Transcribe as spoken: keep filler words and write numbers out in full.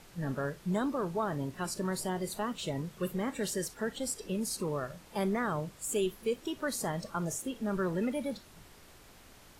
Number number one in customer satisfaction with mattresses purchased in-store. And now, save fifty percent on the Sleep Number limited edition.